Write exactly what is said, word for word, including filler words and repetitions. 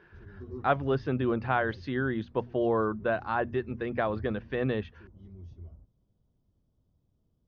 I've listened to entire series before that I didn't think I was going to finish.